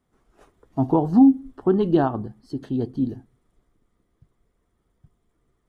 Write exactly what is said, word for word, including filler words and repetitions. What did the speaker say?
Encore vous, prenez garde! s'écria-t-il.